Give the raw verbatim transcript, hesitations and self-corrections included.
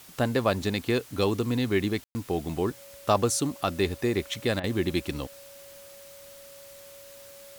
തന്റെ വഞ്ചനയ്ക്ക് ഗൗതമിനെ വെടിവയ്ക്കാൻ പോകുമ്പോൾ തബസ്സും അദ്ദേഹത്തെ രക്ഷിക്കാനായി വെടിവയ്ക്കുന്നു.